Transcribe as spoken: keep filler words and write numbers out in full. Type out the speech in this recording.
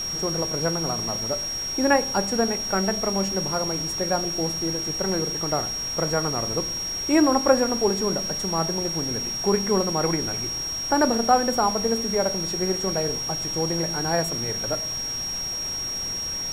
ുള്ള പ്രചരണങ്ങളാണ് നടന്നത്. ഇതിനായി അച്ചു തന്നെ കണ്ടന്റ് പ്രൊമോഷന്റെ ഭാഗമായി ഇൻസ്റ്റാഗ്രാമിൽ പോസ്റ്റ് ചെയ്ത ചിത്രങ്ങൾ ഉയർത്തിക്കൊണ്ടാണ് പ്രചരണം നടന്നതും. ഈ നുണപ്രചരണം പൊളിച്ചുകൊണ്ട് അച്ചു മാധ്യമങ്ങൾക്ക് മുന്നിലെത്തി കുറിക്കുള്ളെന്ന് മറുപടിയും നൽകി. തന്റെ ഭർത്താവിന്റെ സാമ്പത്തിക സ്ഥിതി അടക്കം വിശദീകരിച്ചുകൊണ്ടായിരുന്നു അച്ചു ചോദ്യങ്ങളെ അനായാസം നേരിട്ടത്.